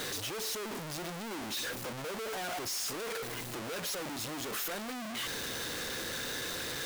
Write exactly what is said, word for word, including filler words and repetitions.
just so easy to use. The mobile app is slick, the website is user-friendly,